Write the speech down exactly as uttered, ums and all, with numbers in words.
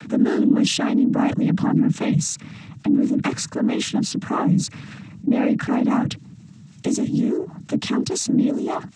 The moon was shining brightly upon her face, and with an exclamation of surprise, Mary cried out, "Is it you, the Countess Amelia?"